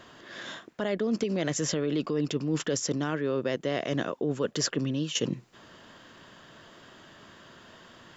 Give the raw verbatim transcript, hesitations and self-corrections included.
But I don't think we're necessarily going to move to a scenario where there's an overt discrimination.